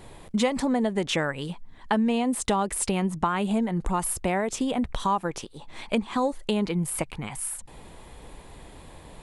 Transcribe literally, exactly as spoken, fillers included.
Gentlemen of the jury, a man's dog stands by him in prosperity and poverty, in health and in sickness.